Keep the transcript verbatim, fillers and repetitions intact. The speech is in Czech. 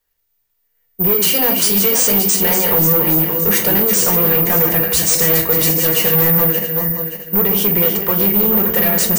Většina třídy se nicméně omluví, už to není s omluvenkami tak přesné jako dřív za černého. Bude chybět podivín, do kterého jsme